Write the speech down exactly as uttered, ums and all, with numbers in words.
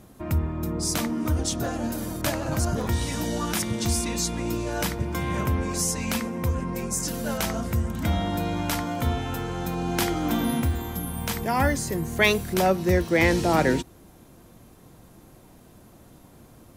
So much better, better. I was broken once, but you stitched me up and you helped me see what it means to love. Doris and Frank love their granddaughters.